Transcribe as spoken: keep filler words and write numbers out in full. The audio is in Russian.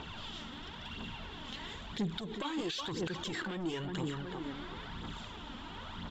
Ты тупая, что в таких моментах?